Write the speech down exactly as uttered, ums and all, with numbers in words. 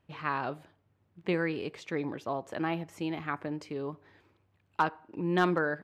have very extreme results. And I have seen it happen to a number